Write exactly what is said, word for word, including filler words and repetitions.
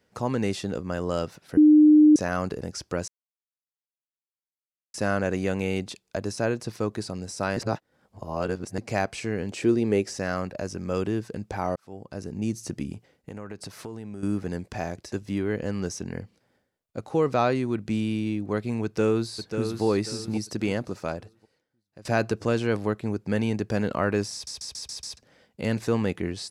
culmination of my love for sound and express sound at a young age, I decided to focus on the science to capture and truly make sound as emotive and powerful as it needs to be in order to fully move and impact the viewer and listener. A core value would be working with those, with those whose voice those, needs to be amplified. I've had the pleasure of working with many independent artists and filmmakers